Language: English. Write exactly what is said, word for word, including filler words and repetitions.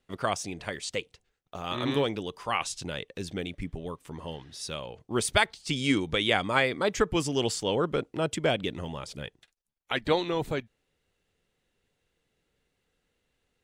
across the entire state. Uh, mm-hmm. I'm going to La Crosse tonight, as many people work from home. So respect to you. But yeah, my, my trip was a little slower, but not too bad getting home last night. I don't know if I